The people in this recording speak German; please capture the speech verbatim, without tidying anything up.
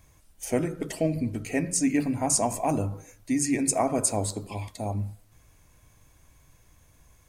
Völlig betrunken bekennt sie ihren Hass auf alle, die sie ins Arbeitshaus gebracht haben.